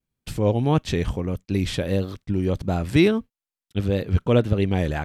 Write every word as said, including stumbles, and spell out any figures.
פלטפורמות שיכולות להישאר תלויות באוויר, ו- וכל הדברים האלה.